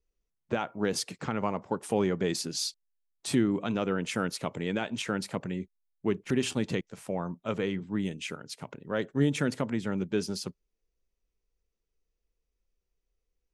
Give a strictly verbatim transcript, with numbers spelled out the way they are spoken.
that risk kind of on a portfolio basis to another insurance company. And that insurance company would traditionally take the form of a reinsurance company, right? Reinsurance companies are in the business of